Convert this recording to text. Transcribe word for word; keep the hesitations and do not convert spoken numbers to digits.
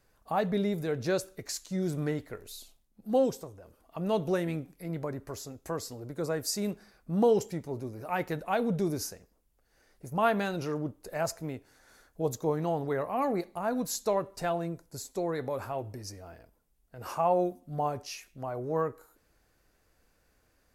I believe they're just excuse makers. Most of them. I'm not blaming anybody person, personally because I've seen most people do this. I could, I would do the same. If my manager would ask me what's going on, where are we, I would start telling the story about how busy I am and how much my work